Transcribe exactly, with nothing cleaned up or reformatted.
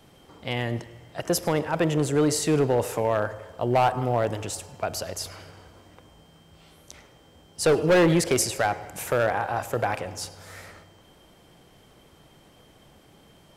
And at this point, App Engine is really suitable for a lot more than just websites. So what are use cases for, app, for, uh, for backends?